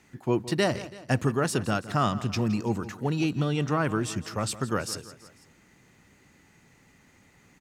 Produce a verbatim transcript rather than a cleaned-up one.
Quote today at Progressive dot com to join the over twenty-eight million drivers who trust Progressive.